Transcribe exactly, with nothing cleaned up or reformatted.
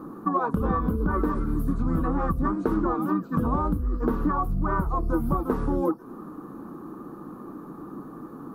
I slam and snipe it, digitally in the head, ten feet on lynched and hung in the town square of the motherboard.